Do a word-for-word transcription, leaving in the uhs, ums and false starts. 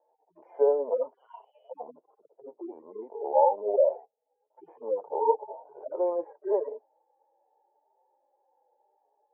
experiments and people you meet along the way. Fishing with locals, having an experience.